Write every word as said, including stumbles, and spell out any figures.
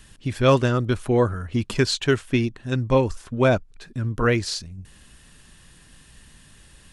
He fell down before her. He kissed her feet, and both wept, embracing.